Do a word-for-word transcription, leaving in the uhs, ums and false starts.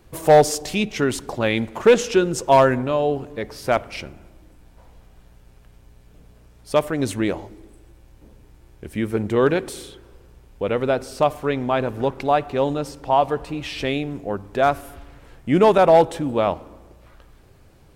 false teachers claim Christians are no exception. Suffering is real. If you've endured it, whatever that suffering might have looked like, illness, poverty, shame, or death, you know that all too well.